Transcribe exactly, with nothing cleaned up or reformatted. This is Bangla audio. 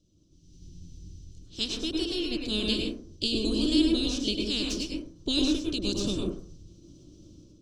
হাসপাতালের রেকর্ডে এই মহিলার বয়স লেখা আছে পঁয়ষট্টি বছর।